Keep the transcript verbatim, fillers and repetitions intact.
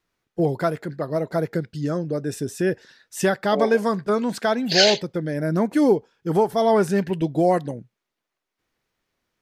Porra, o cara é, agora o cara é campeão do A D C C, você acaba é. levantando uns caras em volta também, né? Não que o... Eu vou falar o exemplo do Gordon.